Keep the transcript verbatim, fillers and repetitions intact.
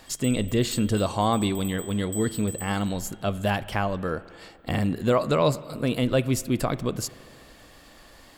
interesting addition to the hobby when you're when you're working with animals of that caliber, and they're they're all like we we talked about this.